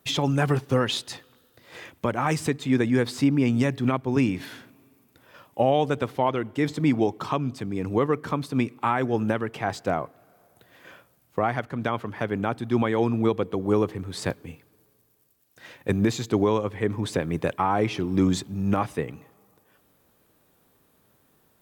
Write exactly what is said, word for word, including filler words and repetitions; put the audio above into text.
shall never thirst. But I said to you that you have seen me and yet do not believe. All that the Father gives to me will come to me, and whoever comes to me I will never cast out. For I have come down from heaven not to do my own will, but the will of him who sent me. And this is the will of him who sent me, that I should lose nothing,